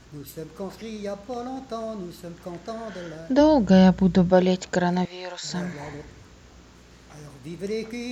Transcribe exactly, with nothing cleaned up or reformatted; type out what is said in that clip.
Nous sommes construits il y a pas longtemps, nous sommes contents de la... Долго я буду болеть коронавирусом.